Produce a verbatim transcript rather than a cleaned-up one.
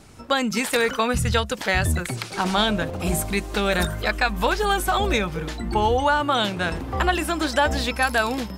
Expandi seu e-commerce de autopeças. Amanda é escritora e acabou de lançar um livro. Boa, Amanda! Analisando os dados de cada um,